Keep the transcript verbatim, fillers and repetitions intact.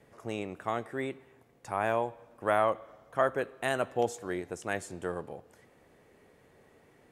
Clean concrete, tile, grout, carpet, and upholstery that's nice and durable.